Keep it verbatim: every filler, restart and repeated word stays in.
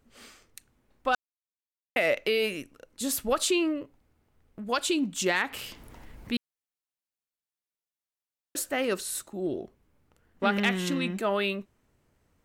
But yeah, it, just watching watching Jack be first day of school, like mm. actually going